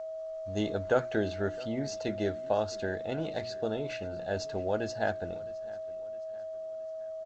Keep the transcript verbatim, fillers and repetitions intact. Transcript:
The abductors refuse to give Foster any explanation as to what is happening.